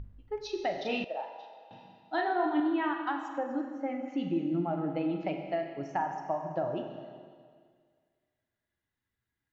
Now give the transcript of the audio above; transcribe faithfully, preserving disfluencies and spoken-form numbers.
cât și pe cei dragi. În România a scăzut sensibil numărul de infectări cu SARS-CoV doi,